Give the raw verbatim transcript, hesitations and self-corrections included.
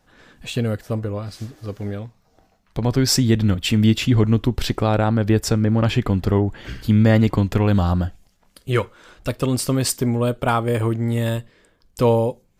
Ještě jednou, jak to tam bylo, já jsem zapomněl. Pamatuju si jedno, čím větší hodnotu přikládáme věcem mimo naši kontrolu, tím méně kontroly máme. Jo, tak tohle to mi stimuluje právě hodně to